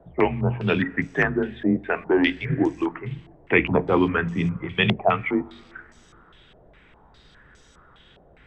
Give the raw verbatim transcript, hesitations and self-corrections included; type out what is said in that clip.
strong nationalistic tendencies and very inward-looking, taking the government in, in many countries